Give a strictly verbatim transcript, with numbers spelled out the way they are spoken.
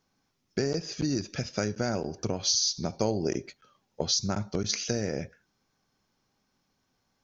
Beth fydd pethau fel dros Nadolig os nad oes lle?